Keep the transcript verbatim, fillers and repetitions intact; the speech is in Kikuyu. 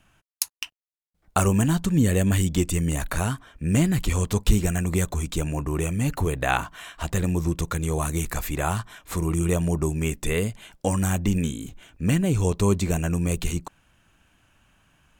Arũme na atumia arĩa mahingĩtie mĩaka mena kĩhoto kĩigananu gĩa kũhikia mũndũ ũrĩa mekwenda hatarĩ mũthutũkanio wa gĩkabira, bũrũri ũrĩa mũndũ umĩte, ona ndini. Mena ihoto njigananu mekĩhiko.